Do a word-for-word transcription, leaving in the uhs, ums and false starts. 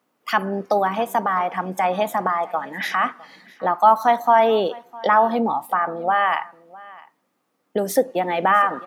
ทำตัวให้สบายทำใจให้สบายก่อนนะคะแล้วก็ค่อยๆเล่าให้หมอฟังว่ารู้สึกยังไงบ้าง